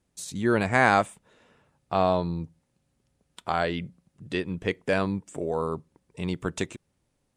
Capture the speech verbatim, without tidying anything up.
year and a half, um, I didn't pick them for any particular